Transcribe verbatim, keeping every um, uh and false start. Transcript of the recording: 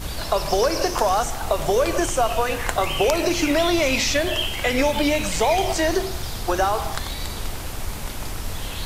Avoid the cross, avoid the suffering, avoid the humiliation, and you'll be exalted without